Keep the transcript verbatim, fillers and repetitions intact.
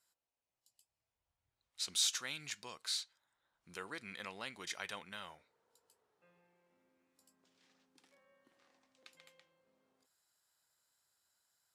Some strange books. They're written in a language I don't know.